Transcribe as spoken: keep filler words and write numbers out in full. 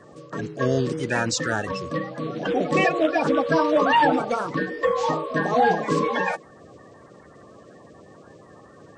an old Iban strategy.